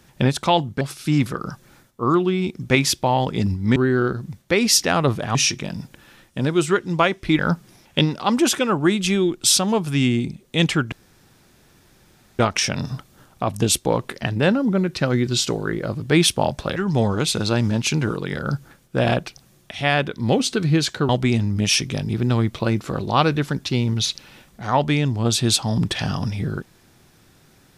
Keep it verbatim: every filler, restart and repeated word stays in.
and it's called Fever, Early Baseball in Mid-Career, based out of Michigan. And it was written by Peter. And I'm just going to read you some of the introduction of this book, and then I'm going to tell you the story of a baseball player, Morris, as I mentioned earlier, that had most of his career in Michigan, even though he played for a lot of different teams. Albion was his hometown here